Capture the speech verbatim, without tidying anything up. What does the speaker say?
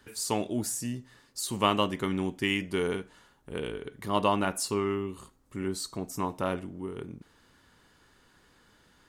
sont aussi souvent dans des communautés de euh, grandeur nature plus continentale ou... Euh,